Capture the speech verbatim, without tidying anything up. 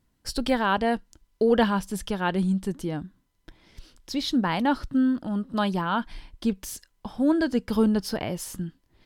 du gerade oder hast es gerade hinter dir? Zwischen Weihnachten und Neujahr gibt es hunderte Gründe zu essen.